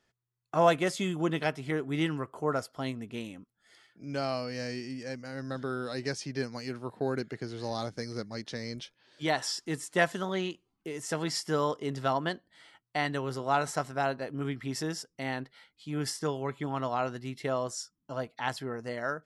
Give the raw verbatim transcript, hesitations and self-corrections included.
Oh, I guess you wouldn't have got to hear it. We didn't record us playing the game. No, yeah, I remember. I guess he didn't want you to record it because there's a lot of things that might change. Yes, it's definitely it's definitely still in development, and there was a lot of stuff about it that moving pieces, and he was still working on a lot of the details like as we were there.